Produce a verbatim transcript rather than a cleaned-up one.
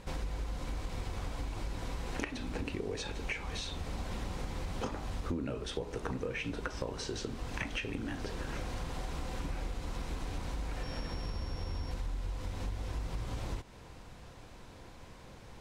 I don't think he always had a choice. Who knows what the conversion to Catholicism actually meant?